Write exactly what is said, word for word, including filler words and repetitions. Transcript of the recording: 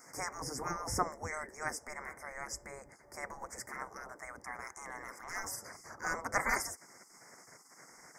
cables as well, some weird U S B to micro U S B cable, which is kind of odd that they would throw that in and nothing else. Um, but the device is